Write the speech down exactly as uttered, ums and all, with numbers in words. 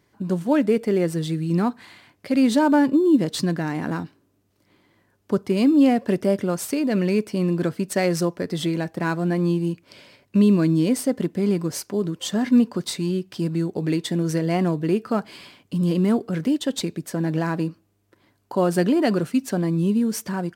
Dovolj detel je za živino, ker ji žaba ni več nagajala. Potem je preteklo sedem let in grofica je zopet žela travo na njivi. Mimo nje se pripelje gospod v črni kočiji, ki je bil oblečen v zeleno obleko in je imel rdečo čepico na glavi. Ko zagleda grofico na njivi, ustavi